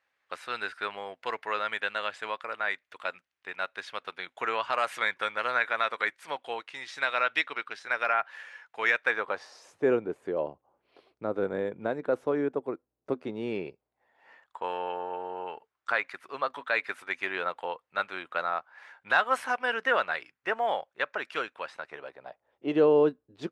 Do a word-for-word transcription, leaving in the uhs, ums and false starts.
ま、するんですけども、ポロポロ涙流してわからないとかってなってしまった時、これはハラスメントにならないかなとかいつもこう気にしながらビクビクしながらこうやったりとかしてるんですよ。なのでね、何かそういうところ時にこう解決うまく解決できるようなこうなんていうかな、慰めるではない。でもやっぱり教育はしなければいけない。医療じ